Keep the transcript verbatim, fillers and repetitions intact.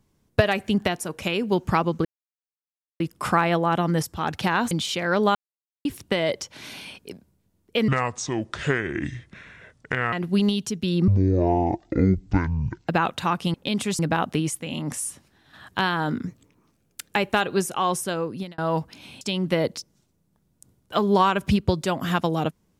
but I think that's okay. We'll probably cry a lot on this podcast and share a lot of that. And that's okay. And we need to be more open about talking, interesting about these things. Um, I thought it was also, you know, interesting that a lot of people don't have a lot of